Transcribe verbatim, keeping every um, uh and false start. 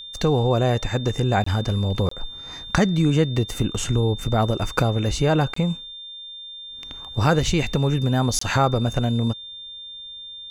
وهو لا يتحدث إلا عن هذا الموضوع. قد يجدد في الأسلوب في بعض الأفكار والأشياء، لكن وهذا شيء حتى موجود من أيام الصحابة مثلا، أنه